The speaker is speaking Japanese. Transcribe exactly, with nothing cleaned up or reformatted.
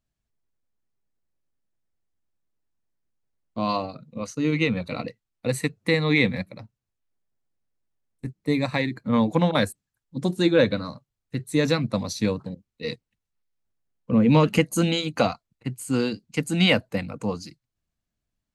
ああ、そういうゲームやから、あれ。あれ設定のゲームやから。設定が入るか、うん、この前、おとついぐらいかな、徹夜ジャン玉しようと思って、この今、ケツにか、ケツ、ケツにやったんやな、当時。